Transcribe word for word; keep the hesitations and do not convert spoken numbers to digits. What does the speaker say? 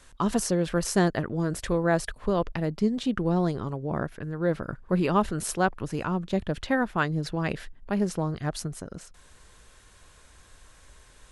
Officers were sent at once to arrest Quilp at a dingy dwelling on a wharf in the river, where he often slept with the object of terrifying his wife by his long absences.